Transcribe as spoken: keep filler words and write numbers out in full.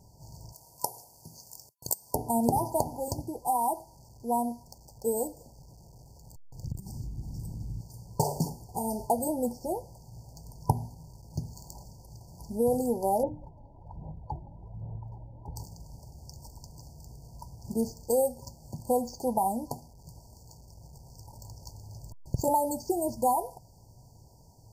And next I'm going to add one egg and again mixing really well. This egg helps to bind. So my mixing is done.